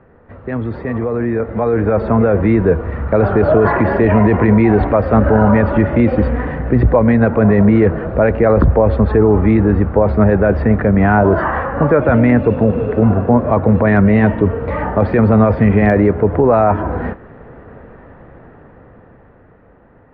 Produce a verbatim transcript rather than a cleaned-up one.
Temos o Centro de Valorização da Vida, aquelas pessoas que estejam deprimidas, passando por momentos difíceis, principalmente na pandemia, para que elas possam ser ouvidas e possam, na realidade, ser encaminhadas com tratamento, com, com acompanhamento. Nós temos a nossa engenharia popular.